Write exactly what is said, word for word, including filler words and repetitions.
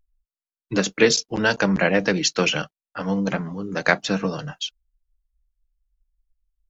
Després una cambrereta vistosa, amb un gran munt de capses rodones